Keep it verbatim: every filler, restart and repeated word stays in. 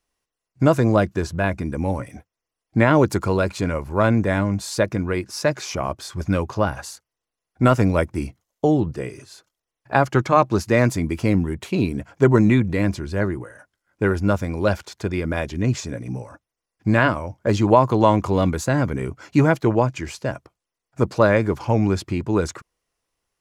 Nothing like this back in Des Moines. Now it's a collection of run-down, second-rate sex shops with no class. Nothing like the old days. After topless dancing became routine, there were nude dancers everywhere. There is nothing left to the imagination anymore. Now, as you walk along Columbus Avenue, you have to watch your step. The plague of homeless people has